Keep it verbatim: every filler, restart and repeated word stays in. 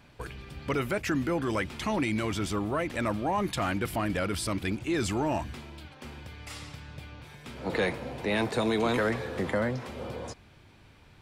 But a veteran builder like Tony knows there's a right and a wrong time to find out if something is wrong. Okay, Dan, tell me when. Keep going. Keep going.